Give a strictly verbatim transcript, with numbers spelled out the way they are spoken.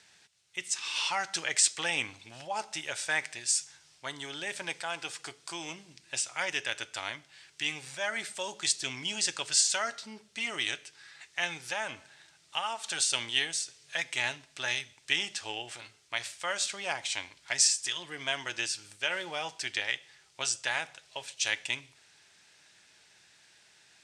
It's hard to explain what the effect is when you live in a kind of cocoon, as I did at the time, being very focused to music of a certain period, and then, after some years, again play Beethoven. My first reaction, I still remember this very well today, was that of checking